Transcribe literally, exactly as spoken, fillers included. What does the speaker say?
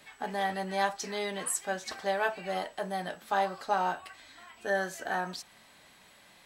and then in the afternoon it's supposed to clear up a bit, and then at five o'clock there's um,